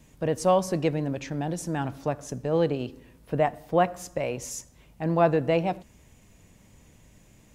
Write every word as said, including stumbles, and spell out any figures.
but it's also giving them a tremendous amount of flexibility for that flex space and whether they have